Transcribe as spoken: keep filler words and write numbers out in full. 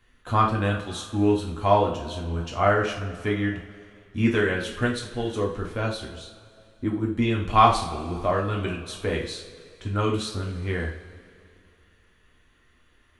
continental schools and colleges in which Irishmen figured either as principals or professors, it would be impossible with our limited space to notice them here.